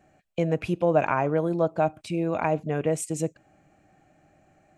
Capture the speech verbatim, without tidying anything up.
in the people that I really look up to, I've noticed is a